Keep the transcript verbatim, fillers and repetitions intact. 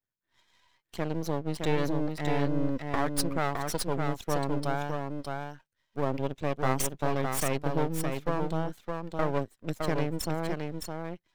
Kelly was always Kelly doing always um, um, arts and crafts at home with Rhonda. Rhonda would have played basketball outside the home with Rhonda, or with, with Kelly, I'm sorry.